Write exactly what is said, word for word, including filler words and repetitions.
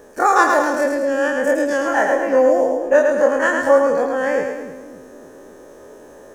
ก็มันกำลังจะมีงานจะมีงานเมื่อไหร่ก็ไม่รู้แล้วคุณจะมานั่งทนอยู่ทำไม